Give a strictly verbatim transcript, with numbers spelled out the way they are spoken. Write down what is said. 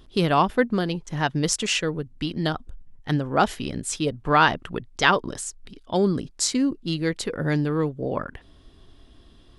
He had offered money to have Mister Sherwood beaten up, and the ruffians he had bribed would doubtless be only too eager to earn the reward.